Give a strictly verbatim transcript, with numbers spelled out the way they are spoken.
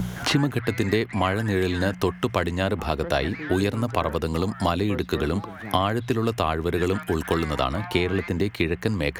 പശ്ചിമഘട്ടത്തിന്റെ മഴനിഴലിന് തൊട്ടു പടിഞ്ഞാറ് ഭാഗത്തായി ഉയർന്ന പർവതങ്ങളും മലയിടുക്കുകളും ആഴത്തിലുള്ള താഴ്വരകളും ഉൾക്കൊള്ളുന്നതാണ് കേരളത്തിന്റെ കിഴക്കൻ മേഖല.